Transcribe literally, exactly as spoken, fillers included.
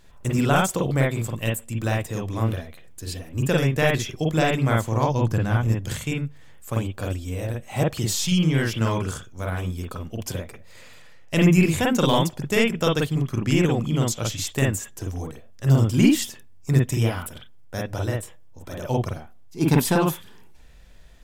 En die laatste opmerking van Ed, die blijkt heel belangrijk te zijn. Niet alleen tijdens je opleiding, maar vooral ook daarna in het begin van je carrière heb je seniors nodig waaraan je je kan optrekken. En in dirigentenland betekent dat dat je moet proberen om iemands assistent te worden. En dan het liefst in het theater, bij het ballet of bij de opera. Ik heb zelf